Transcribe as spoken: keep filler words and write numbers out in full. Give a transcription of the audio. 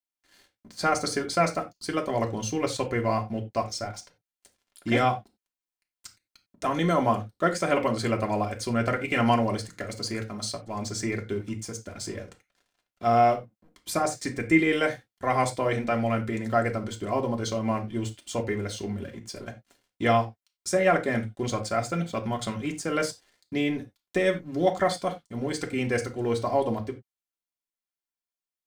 Säästä, säästä sillä tavalla, kun on sulle sopivaa, mutta säästä. Okay. Ja tämä on nimenomaan kaikista helpointa sillä tavalla, että sun ei tarvitse ikinä manuaalisesti käydä sitä siirtämässä, vaan se siirtyy itsestään sieltä. Öö, säästit sitten tilille, rahastoihin tai molempiin, niin kaiken tämän pystyy automatisoimaan just sopiville summille itselle. Ja sen jälkeen, kun sä oot säästänyt, sä oot maksanut itsellesi, niin tee vuokrasta ja muista kiinteistä kuluista automaatti